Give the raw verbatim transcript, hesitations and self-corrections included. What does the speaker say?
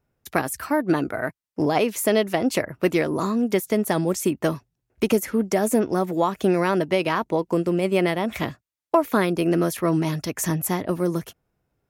Express card member, life's an adventure with your long-distance amorcito. Because who doesn't love walking around the Big Apple con tu media naranja? Or finding the most romantic sunset overlooking